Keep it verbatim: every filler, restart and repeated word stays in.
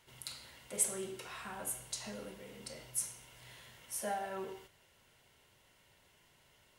this leap has totally ruined it. So